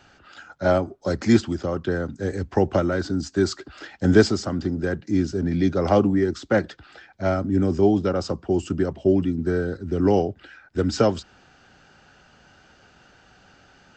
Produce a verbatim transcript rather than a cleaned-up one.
Uh, or at least without a, a proper license disc. And this is something that is an illegal. How do we expect, um, you know, those that are supposed to be upholding the, the law themselves